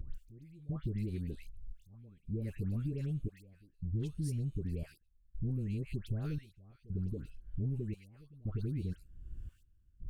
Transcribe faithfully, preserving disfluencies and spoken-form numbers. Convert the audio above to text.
தெரியவில்லை. எனக்கு மந்திரமும் தெரியாது, ஜோசியமும் தெரியாது. உன்னை நேற்று காலை முதல் உன்னுடைய